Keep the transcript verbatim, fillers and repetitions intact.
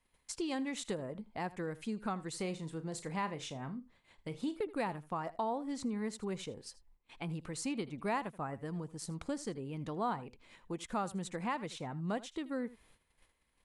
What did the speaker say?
He understood, after a few conversations with Mister Havisham, that he could gratify all his nearest wishes, and he proceeded to gratify them with a simplicity and delight which caused Mister Havisham much diver-